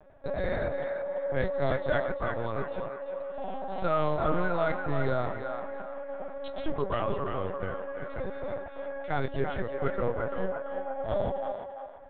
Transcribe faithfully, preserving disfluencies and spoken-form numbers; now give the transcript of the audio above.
make contact if I wanted to. So I really like the um, super browser mode there. Kind of gives you a quick overview.